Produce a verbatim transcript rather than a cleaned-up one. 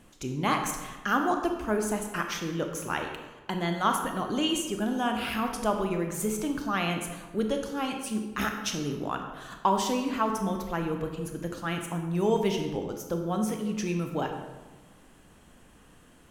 do next and what the process actually looks like. And then last but not least, you're going to learn how to double your existing clients with the clients you actually want. I'll show you how to multiply your bookings with the clients on your vision boards, the ones that you dream of working.